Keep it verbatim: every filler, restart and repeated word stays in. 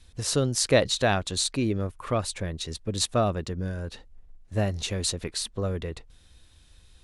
The son sketched out a scheme of cross trenches, but his father demurred. Then Joseph exploded.